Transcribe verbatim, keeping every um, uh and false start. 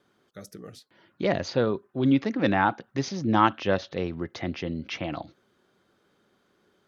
customers? Yeah. So when you think of an app, this is not just a retention channel.